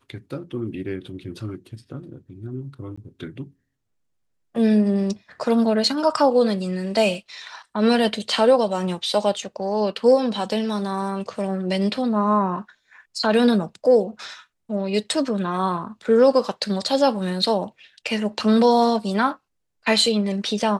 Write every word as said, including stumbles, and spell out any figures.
좋겠다 또는 미래에 좀 괜찮겠다 약간 하는 그런 것들도. 음 그런 거를 생각하고는 있는데 아무래도 자료가 많이 없어 가지고 도움받을 만한 그런 멘토나 자료는 없고 어 유튜브나 블로그 같은 거 찾아보면서 계속 방법이나 갈 수 있는 비자